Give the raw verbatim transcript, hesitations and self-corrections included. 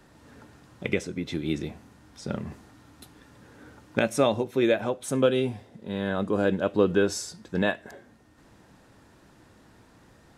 I guess it'd be too easy. So that's all. Hopefully that helps somebody, and I'll go ahead and upload this to the net.